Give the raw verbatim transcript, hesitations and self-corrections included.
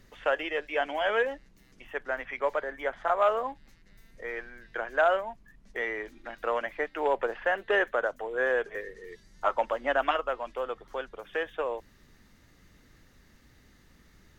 salir el día nueve y se planificó para el día sábado el traslado. Eh, nuestra O N G estuvo presente para poder eh, acompañar a Marta con todo lo que fue el proceso.